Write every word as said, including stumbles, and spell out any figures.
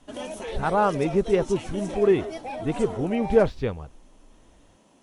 সারা মেঝেতে এত চুল পড়ে দেখে বমি উঠে আসছে আমার।